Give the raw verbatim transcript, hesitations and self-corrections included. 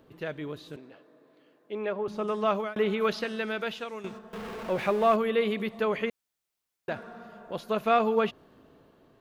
الكتاب والسنة. إنه صلى الله عليه وسلم بشر أوحى الله إليه بالتوحيد واصطفاه